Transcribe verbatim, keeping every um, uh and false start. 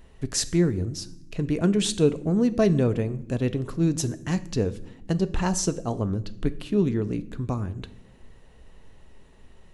Experience can be understood only by noting that it includes an active and a passive element peculiarly combined.